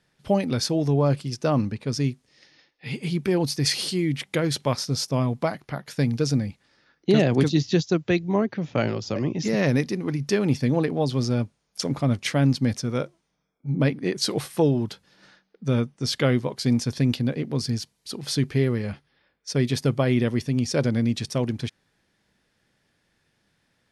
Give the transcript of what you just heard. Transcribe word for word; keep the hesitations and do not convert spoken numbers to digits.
Pointless, all the work he's done, because he he builds this huge Ghostbusters-style backpack thing, doesn't he? Yeah, which is just a big microphone or something. Isn't yeah, it? And it didn't really do anything. All it was was a some kind of transmitter that make it sort of fooled the the Scovox into thinking that it was his sort of superior. So he just obeyed everything he said, and then he just told him to.